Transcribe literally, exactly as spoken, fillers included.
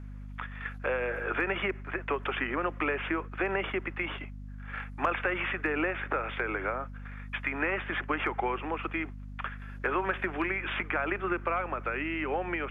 ε, δεν έχει, το, το συγκεκριμένο πλαίσιο δεν έχει επιτύχει. Μάλιστα έχει συντελέσει, θα σας έλεγα, στην αίσθηση που έχει ο κόσμος ότι εδώ μες στη Βουλή συγκαλύπτονται πράγματα ή όμοιος